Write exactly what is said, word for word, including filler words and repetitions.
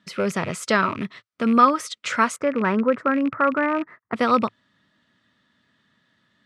Rosetta Stone, the most trusted language learning program available